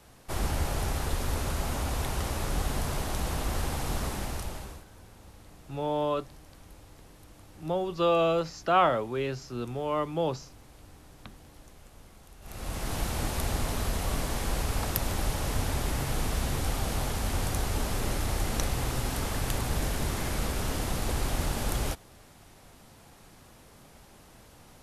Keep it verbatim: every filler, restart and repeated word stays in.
Mold, mold the star with more moss.